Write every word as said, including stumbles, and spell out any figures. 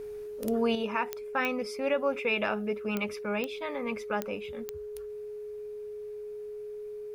We have to find a suitable trade-off between exploration and exploitation.